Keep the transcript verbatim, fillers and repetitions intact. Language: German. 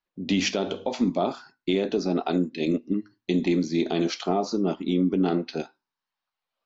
Die Stadt Offenbach ehrte sein Andenken, indem sie eine Straße nach ihm benannte.